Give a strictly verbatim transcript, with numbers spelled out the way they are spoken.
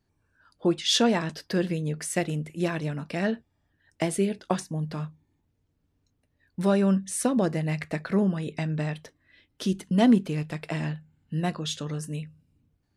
hogy saját törvényük szerint járjanak el, ezért azt mondta: vajon szabad-e nektek római embert, kit nem ítéltek el, megostorozni?